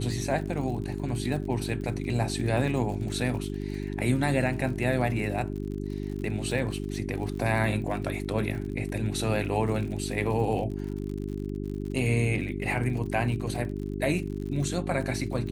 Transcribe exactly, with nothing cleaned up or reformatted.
No sé si sabes, pero Bogotá es conocida por ser la ciudad de los museos. Hay una gran cantidad de variedad de museos. Si te gusta en cuanto a historia, está el Museo del Oro, el Museo, eh, el Jardín Botánico. O sea, hay museos para casi cualquier